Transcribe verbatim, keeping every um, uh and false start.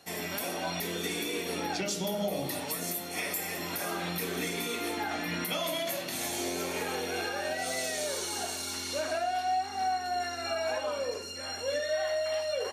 Just one more.